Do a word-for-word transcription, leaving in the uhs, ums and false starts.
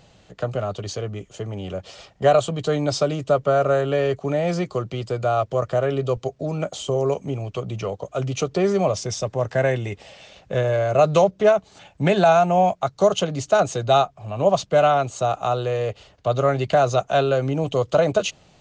campionato di Serie B femminile. Gara subito in salita per le cunesi, colpite da Porcarelli dopo un solo minuto di gioco. Al diciottesimo la stessa Porcarelli eh, raddoppia, Mellano accorcia le distanze, dà una nuova speranza alle padrone di casa al minuto trentacinque.